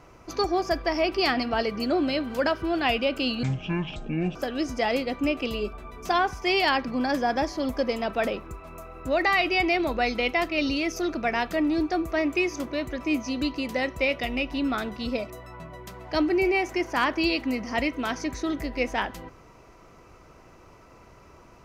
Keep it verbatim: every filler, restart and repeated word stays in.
दोस्तों हो सकता है कि आने वाले दिनों में वोडाफोन आइडिया के यूजर्स को सर्विस जारी रखने के लिए सात से आठ गुना ज्यादा शुल्क देना पड़े। वोडा आइडिया ने मोबाइल डेटा के लिए शुल्क बढ़ाकर न्यूनतम पैंतीस रुपए प्रति जीबी की दर तय करने की मांग की है। कंपनी ने इसके साथ ही एक निर्धारित मासिक शुल्क के साथ